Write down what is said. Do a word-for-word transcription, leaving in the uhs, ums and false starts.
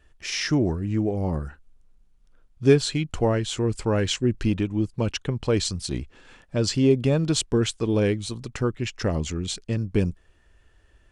Sure you are." This he twice or thrice repeated with much complacency, as he again dispersed the legs of the Turkish trousers and bent